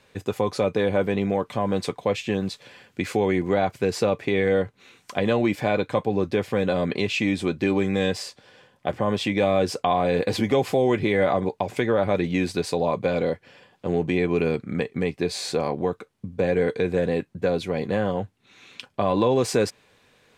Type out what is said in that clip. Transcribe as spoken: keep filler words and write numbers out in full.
If the folks out there have any more comments or questions before we wrap this up here. I know we've had a couple of different um, issues with doing this. I promise you guys, I as we go forward here, I'll, I'll figure out how to use this a lot better, and we'll be able to ma make this uh, work better than it does right now. Uh, Lola says,